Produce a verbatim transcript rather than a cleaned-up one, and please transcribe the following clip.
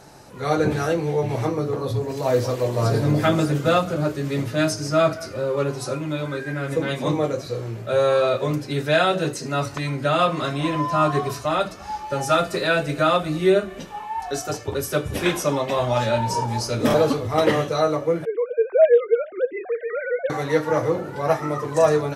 قال النعيم هو محمد رسول الله صلى الله عليه وسلم. Muhammad al-Baqir hat in dem Vers gesagt, وَلَا تُسْأَلُونَ يَوْمَئِذٍ عَنِ النَّعِيمِ, und ihr werdet nach den Gaben an jedem Tage gefragt. Dann sagte er, die Gabe hier ist, das, ist der Prophet sallallahu alaihi wasallam. Allah subhanahu wa ta'ala قل فليفرحوا ورحمة الله